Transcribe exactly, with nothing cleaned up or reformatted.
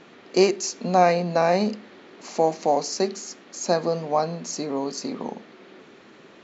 eight nine nine four four six seven one zero zero